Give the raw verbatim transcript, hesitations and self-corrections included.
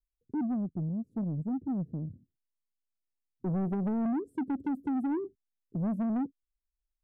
ou directement sur Exam point F R. Vous avez aimé ce podcast Exam? Vous allez